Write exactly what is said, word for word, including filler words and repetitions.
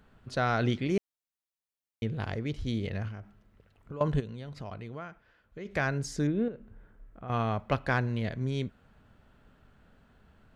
จะหลีกเลี่ยงหลายวิธีนะครับรวมถึงยังสอนอีกว่าเฮ้ยการซื้อประกันเนี่ยมี